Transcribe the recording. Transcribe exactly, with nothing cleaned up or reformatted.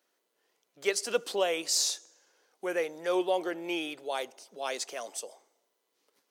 gets to the place where they no longer need wise counsel.